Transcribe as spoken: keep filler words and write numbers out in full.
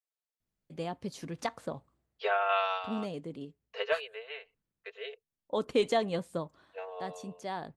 내 앞에 줄을 짝 서. 야, 동네 애들이. 대장이네. 그지? 어, 대장이었어. 야, 나 진짜